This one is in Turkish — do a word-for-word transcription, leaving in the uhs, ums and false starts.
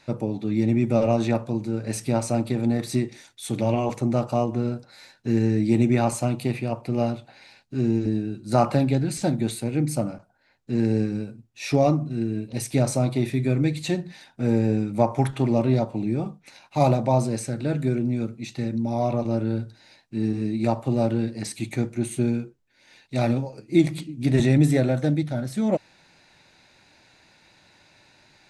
oldu. Yeni bir baraj yapıldı. Eski Hasankeyf'in hepsi sular altında kaldı. Ee, yeni bir Hasankeyf yaptılar. Ee, zaten gelirsen gösteririm sana. Ee, şu an e, eski Hasankeyf'i görmek için e, vapur turları yapılıyor. Hala bazı eserler görünüyor. İşte mağaraları, e, yapıları, eski köprüsü. Yani o ilk gideceğimiz yerlerden bir tanesi orası.